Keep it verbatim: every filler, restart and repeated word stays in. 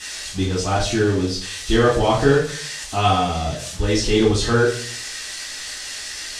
because last year it was Derek Walker, uh, Blaze Cato was hurt.